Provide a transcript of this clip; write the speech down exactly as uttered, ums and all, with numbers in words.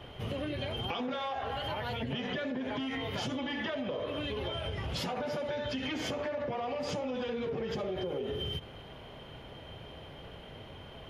আমরা বিজ্ঞান ভিত্তিক শুধু বিজ্ঞান নয়, সাথে সাথে চিকিৎসকের পরামর্শ অনুযায়ী পরিচালিত হই।